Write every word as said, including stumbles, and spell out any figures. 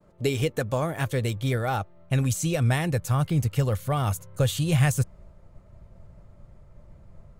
They hit the bar after they gear up, and we see Amanda talking to Killer Frost because she has a